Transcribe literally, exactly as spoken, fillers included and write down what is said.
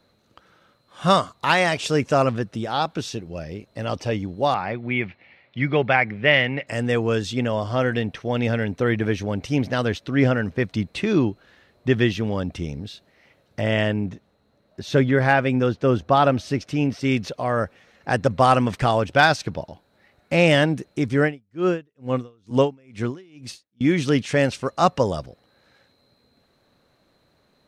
Huh. I actually thought of it the opposite way, and I'll tell you why. We have, you go back then, and there was, you know, one hundred twenty, one hundred thirty Division One teams. Now there's three hundred fifty-two Division One teams, and so you're having those those bottom sixteen seeds are at the bottom of college basketball. And if you're any good in one of those low major leagues, you usually transfer up a level.